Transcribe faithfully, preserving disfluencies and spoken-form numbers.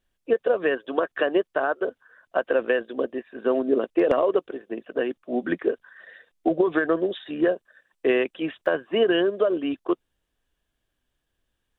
E através de uma canetada, através de uma decisão unilateral da Presidência da República, o governo anuncia é, que está zerando a alíquota